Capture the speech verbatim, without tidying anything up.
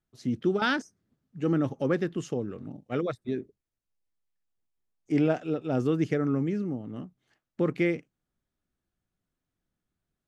Si tú vas, yo me enojo, o vete tú solo, ¿no? Algo así. Y la- la- las dos dijeron lo mismo, ¿no? Porque